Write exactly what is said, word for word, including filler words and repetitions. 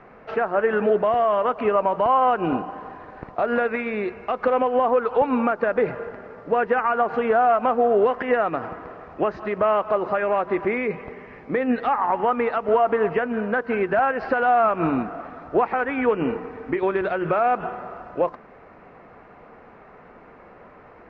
شهر المبارك رمضان الذي أكرم الله الأمة به وجعل صيامه وقيامه واستباق الخيرات فيه من أعظم أبواب الجنة دار السلام، وحري بأولي الألباب